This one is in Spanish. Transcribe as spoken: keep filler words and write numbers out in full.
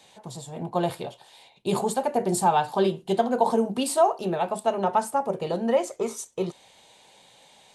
pues eso, en colegios. Y justo que te pensabas, jolín, yo tengo que coger un piso y me va a costar una pasta porque Londres es el